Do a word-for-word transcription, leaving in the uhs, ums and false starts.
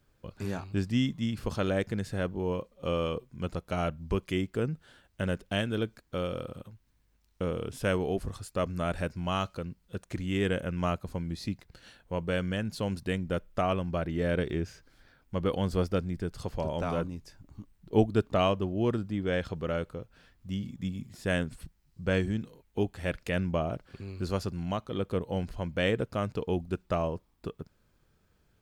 Ja. Dus die, die vergelijkenissen hebben we uh, met elkaar bekeken. En uiteindelijk uh, uh, zijn we overgestapt naar het maken, het creëren en maken van muziek. Waarbij men soms denkt dat taal een barrière is. Maar bij ons was dat niet het geval. Totaal omdat niet. Ook de taal, de woorden die wij gebruiken, die, die zijn bij hun ook herkenbaar. Mm. Dus was het makkelijker om van beide kanten ook de taal te,